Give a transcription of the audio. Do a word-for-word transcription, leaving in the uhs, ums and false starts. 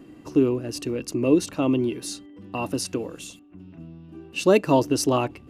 Clue as to its most common use: office doors. Schley calls this lock